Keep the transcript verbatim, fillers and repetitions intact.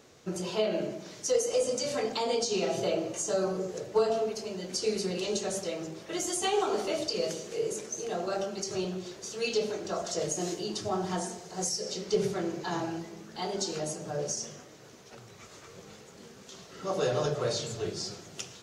to him. So it's, it's a different energy, I think. So working between the two is really interesting. But it's the same on the fiftieth. It's, you know, working between three different doctors, and each one has, has such a different um, energy, I suppose. Lovely. Another question, please.